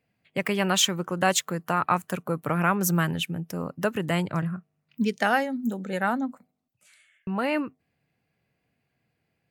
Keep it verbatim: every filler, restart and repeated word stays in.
яка є нашою викладачкою та авторкою програми з менеджменту. Добрий день, Ольга. Вітаю, добрий ранок. Ми